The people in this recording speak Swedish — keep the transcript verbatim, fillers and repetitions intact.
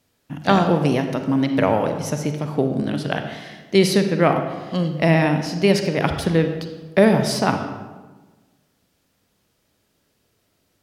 Ja. Och vet att man är bra i vissa situationer och sådär. Det är superbra. Mm. Eh, så det ska vi absolut ösa.